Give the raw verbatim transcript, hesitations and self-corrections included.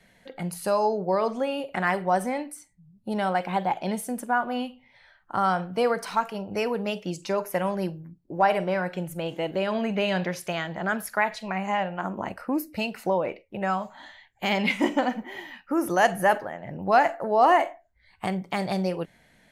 and so worldly, and I wasn't, you know, like I had that innocence about me. Um, they were talking, they would make these jokes that only white Americans make, that they only they understand. And I'm scratching my head and I'm like, who's Pink Floyd, you know? And who's Led Zeppelin and what, what? And, and, and they would